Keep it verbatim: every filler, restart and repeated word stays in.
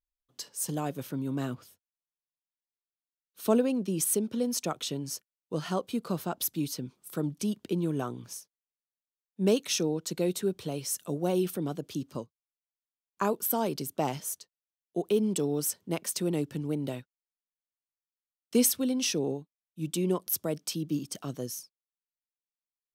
saliva from your mouth. Following these simple instructions will help you cough up sputum from deep in your lungs. Make sure to go to a place away from other people. Outside is best, or indoors next to an open window. This will ensure you do not spread T B to others.